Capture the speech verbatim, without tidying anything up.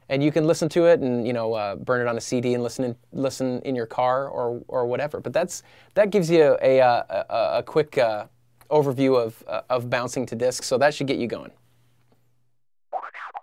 And you can listen to it and, you know, uh, burn it on a C D and listen in, listen in your car or, or whatever. But that's, that gives you a, a, a, a quick uh, overview of, uh, of bouncing to disks, so that should get you going.